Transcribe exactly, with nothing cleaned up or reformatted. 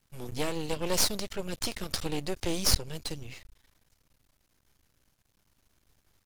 mondiale, les relations diplomatiques entre les deux pays sont maintenues.